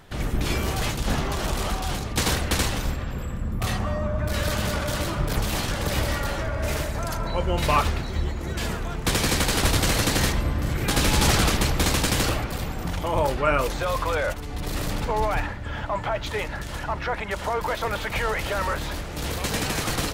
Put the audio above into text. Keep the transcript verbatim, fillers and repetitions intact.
Come on back. Oh, well. Cell clear. All right, I'm patched in. I'm tracking your progress on the security cameras.